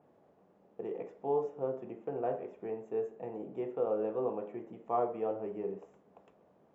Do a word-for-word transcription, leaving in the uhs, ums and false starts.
but it exposed her to different life experiences and it gave her a level of maturity far beyond her years